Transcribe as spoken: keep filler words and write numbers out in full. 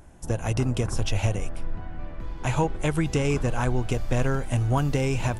that I didn't get such a headache. I hope every day that I will get better and one day have